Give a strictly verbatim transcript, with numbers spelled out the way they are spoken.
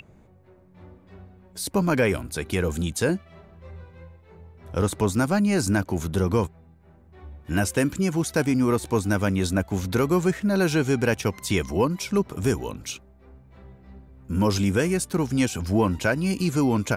Wspomagające kierownicę. Rozpoznawanie znaków drogowych. Następnie w ustawieniu rozpoznawanie znaków drogowych należy wybrać opcję Włącz lub Wyłącz. Możliwe jest również włączanie i wyłączanie